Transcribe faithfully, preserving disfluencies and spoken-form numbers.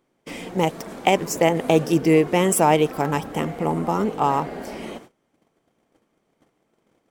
Mert ebben egy időben zajlik a nagy templomban a